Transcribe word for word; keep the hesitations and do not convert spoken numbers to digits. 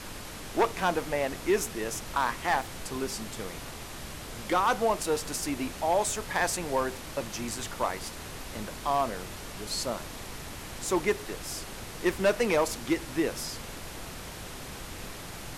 What kind of man is this? I have to listen to him. God wants us to see the all-surpassing worth of Jesus Christ and honor the Son. So get this. If nothing else, get this.